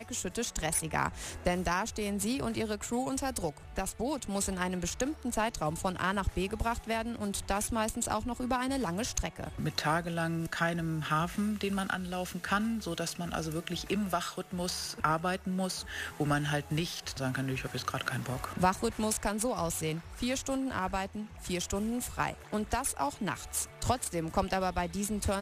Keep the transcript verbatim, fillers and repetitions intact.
Geschütte stressiger. Denn da stehen sie und ihre Crew unter Druck. Das Boot muss in einem bestimmten Zeitraum von A nach B gebracht werden und das meistens auch noch über eine lange Strecke. Mit tagelang keinem Hafen, den man anlaufen kann, sodass man also wirklich im Wachrhythmus arbeiten muss, wo man halt nicht sagen kann, ich habe jetzt gerade keinen Bock. Wachrhythmus kann so aussehen. Vier Stunden arbeiten, vier Stunden frei. Und das auch nachts. Trotzdem kommt aber bei diesen Turn